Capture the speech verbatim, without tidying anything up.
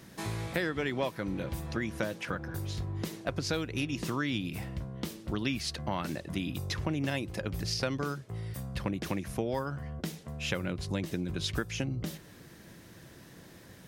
Hey everybody, welcome to Three Fat Truckers, episode eighty-three, released on the twenty-ninth of December, twenty twenty-four. Show notes linked in the description.